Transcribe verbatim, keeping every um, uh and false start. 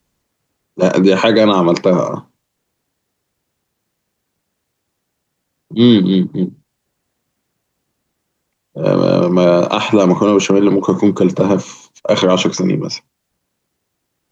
لا دي حاجة أنا عملتها. امم ما أحلى مكرونة بشاميل اللي ممكن أكون كلتها في في آخر عشر سنين مثلا.